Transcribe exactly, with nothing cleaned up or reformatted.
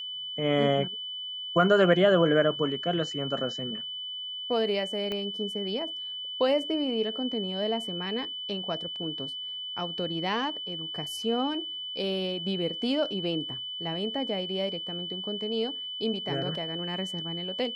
Eh, Ujú. ¿Cuándo debería de volver a publicar la siguiente reseña? Podría ser en quince días. Puedes dividir el contenido de la semana en cuatro puntos: autoridad, educación, eh, divertido y venta. La venta ya iría directamente a un contenido, invitando a Claro. que hagan una reserva en el hotel.